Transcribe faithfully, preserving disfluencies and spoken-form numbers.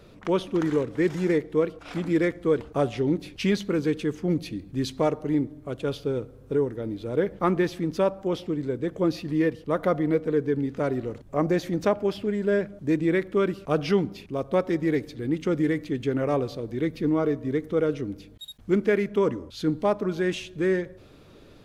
posturilor de directori și directori adjuncți, cincisprezece funcții dispar prin această reorganizare. Am desfințat posturile de consilieri la cabinetele demnitarilor. Am desfințat posturile de directori adjuncți la toate direcțiile. Nici o direcție generală sau direcție nu are directori adjuncți. În teritoriu sunt patruzeci de